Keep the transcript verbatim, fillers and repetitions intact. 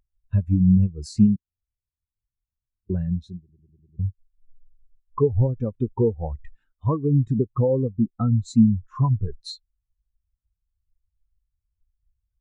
Have you never seen lands in the cohort after cohort, hurrying to the call of the unseen trumpets?